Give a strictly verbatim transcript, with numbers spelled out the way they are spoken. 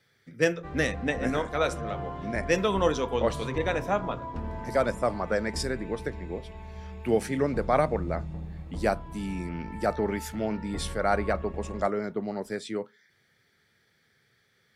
Δεν το... Ναι, ναι, ενώ καλά στην να ναι. Δεν το γνώριζε ο κόσμος τότε και έκανε θαύματα. Έκανε θαύματα, είναι εξαιρετικός τεχνικός. Του οφείλονται πάρα πολλά για, την... για το ρυθμό της Ferrari, για το πόσο καλό είναι το μονοθέσιο.